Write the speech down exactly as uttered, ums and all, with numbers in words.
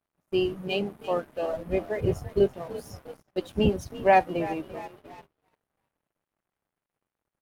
The name for the river is Plutos, which means gravelly river.